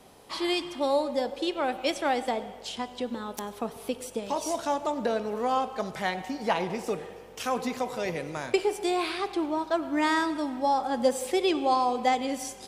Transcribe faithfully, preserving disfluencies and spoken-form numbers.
Actually told the people of Israel that shut your mouth out for six days. เพราะพวกเขาต้องเดินรอบกำแพงที่ใหญ่ที่สุดเท่าที่เขาเคยเห็นมา Because they had to walk around the wall, uh, the city wall that is